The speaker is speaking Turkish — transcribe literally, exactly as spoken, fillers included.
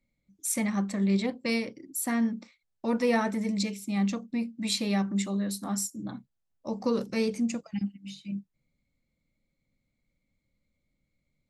seni hatırlayacak ve sen orada yad edileceksin. Yani çok büyük bir şey yapmış oluyorsun aslında. Okul, eğitim çok önemli bir şey.